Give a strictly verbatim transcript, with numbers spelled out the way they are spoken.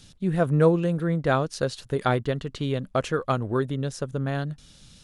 You have no lingering doubts as to the identity and utter unworthiness of the man?